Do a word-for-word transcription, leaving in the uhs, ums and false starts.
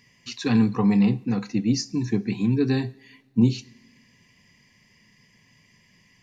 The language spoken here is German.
zu einem prominenten Aktivisten für Behinderte, nicht